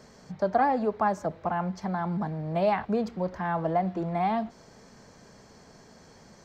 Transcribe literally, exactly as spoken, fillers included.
สตราอายุปลายสปรามชนะมันเนี่ยมีจมูกทาเวลันติน่า